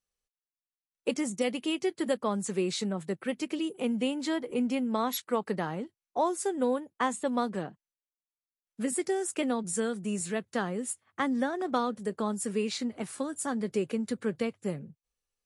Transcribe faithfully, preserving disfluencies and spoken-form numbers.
It is dedicated to the conservation of the critically endangered Indian marsh crocodile, also known as the mugger. Visitors can observe these reptiles and learn about the conservation efforts undertaken to protect them.